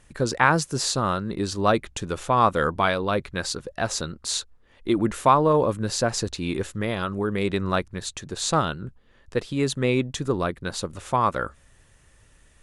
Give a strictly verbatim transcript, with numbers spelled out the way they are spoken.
Because as the Son is like to the Father by a likeness of essence, it would follow of necessity, if man were made in likeness to the Son, that he is made to the likeness of the Father.